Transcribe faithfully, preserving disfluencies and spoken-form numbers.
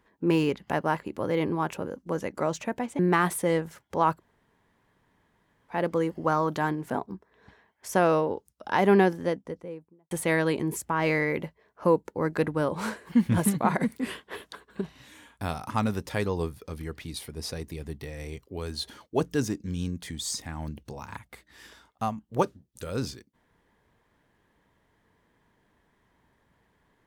made by Black people. They didn't watch, what was it, Girls Trip, I think? Massive, block, incredibly well-done film. So I don't know that, that they've necessarily inspired hope or goodwill thus far. Uh, Hannah, the title of, of your piece for the site the other day was, "What Does It Mean to Sound Black?" Um, what does it